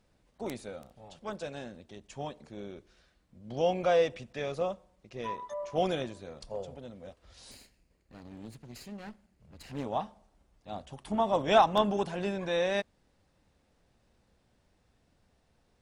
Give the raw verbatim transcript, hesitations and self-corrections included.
꼭 있어요. 어. 첫 번째는 이렇게 조언, 그 무언가에 빗대어서 이렇게 조언을 해주세요. 어. 첫 번째는 뭐야? 야, 너 연습하기 싫냐? 야, 자리에 와? 야, 적토마가 왜 앞만 보고 달리는데?